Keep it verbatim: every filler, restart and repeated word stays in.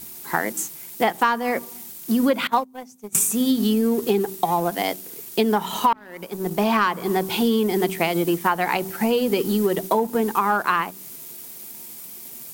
hearts. That, Father, you would help us to see you in all of it, in the hard, in the bad, in the pain, in the tragedy. Father, I pray that you would open our eyes